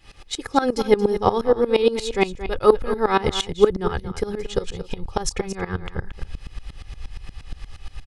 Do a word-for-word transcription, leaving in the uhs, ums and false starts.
She clung to him with all her remaining strength, but open her eyes she would not until her children came clustering around her.